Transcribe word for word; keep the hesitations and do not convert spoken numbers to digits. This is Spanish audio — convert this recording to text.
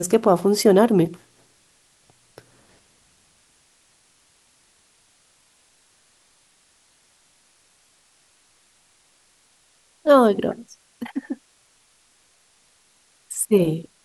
que pueda funcionarme. Ay, gracias. Sí.